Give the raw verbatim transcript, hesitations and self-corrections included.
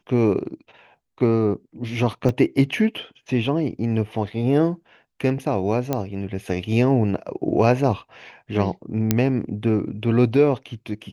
que, que genre, côté études, ces gens, ils, ils ne font rien comme ça, au hasard. Ils ne laissent rien au, na- au hasard. Genre, Oui. même de, de l'odeur qui te, qui,